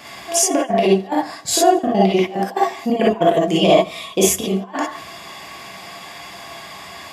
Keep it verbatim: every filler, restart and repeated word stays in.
इस प्रणाली का सौर प्रणाली का निर्माण करती है। इसके बाद